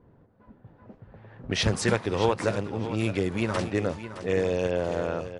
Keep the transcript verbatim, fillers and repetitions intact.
مش هنسيبها كده اهوت، لا نقوم ايه جايبين عندنا آه